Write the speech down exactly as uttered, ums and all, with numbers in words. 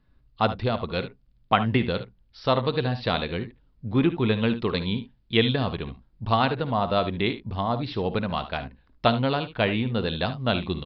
അധ്യാപകർ, പണ്ഡിതർ, സർവകലാശാലകൾ, ഗുരുകുലങ്ങൾ തുടങ്ങി എല്ലാവരും ഭാരതമാതാവിന്റെ ഭാവി ശോഭനമാക്കാൻ തങ്ങളാൽ കഴിയുന്നതെല്ലാം നൽകുന്നു.